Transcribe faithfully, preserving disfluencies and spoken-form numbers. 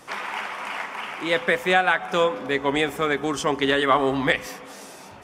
y especial acto de comienzo de curso, aunque ya llevamos un mes.